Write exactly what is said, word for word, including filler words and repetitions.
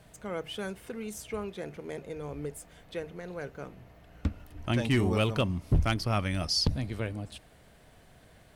corruption, three strong gentlemen in our midst. Gentlemen, welcome. Thank, Thank you. you. Welcome. welcome. Thanks for having us. Thank you very much.